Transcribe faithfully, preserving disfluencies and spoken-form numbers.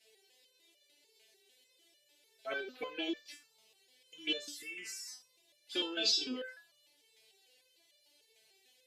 I'll connect E S Cs to receiver.